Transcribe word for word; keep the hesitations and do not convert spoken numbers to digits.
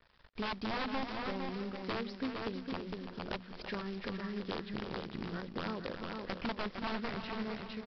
The idea has been seriously thinking of withdrawing from our engagement by the elder, that people have never introduced